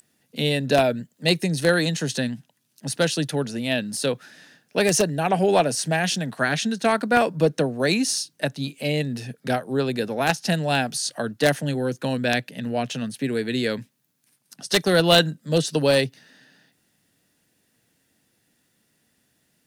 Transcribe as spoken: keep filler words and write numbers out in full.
and um, make things very interesting, especially towards the end. So, like I said, not a whole lot of smashing and crashing to talk about, but the race at the end got really good. The last ten laps are definitely worth going back and watching on Speedway Video. Stickler had led most of the way.